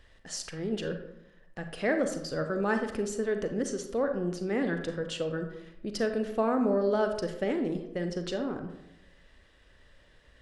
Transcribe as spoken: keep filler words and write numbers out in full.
A stranger, a careless observer, might have considered that Missus Thornton's manner to her children betokened far more love to Fanny than to John.